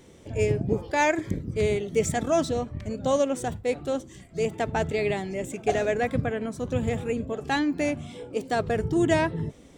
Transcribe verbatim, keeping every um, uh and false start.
eh, buscar el desarrollo en todos los aspectos de esta patria grande. Así que la verdad que para nosotros es re importante esta apertura.